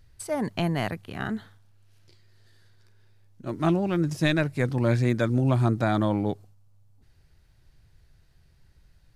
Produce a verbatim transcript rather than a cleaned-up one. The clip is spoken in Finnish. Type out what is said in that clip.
sen energian? No mä luulen, että se energia tulee siitä, että mullahan tää on ollut